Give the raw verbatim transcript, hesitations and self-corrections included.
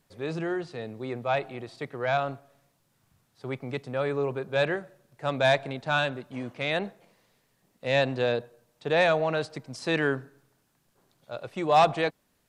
as visitors, and we invite you to stick around so we can get to know you a little bit better. Come back anytime that you can. And uh, today I want us to consider uh, a few objects